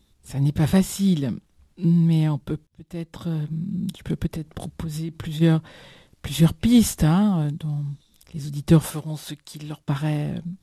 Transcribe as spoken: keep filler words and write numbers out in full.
Ça n'est pas facile, mais on peut peut-être, euh, je peux peut-être proposer plusieurs, plusieurs pistes, hein, dont les auditeurs feront ce qui leur paraît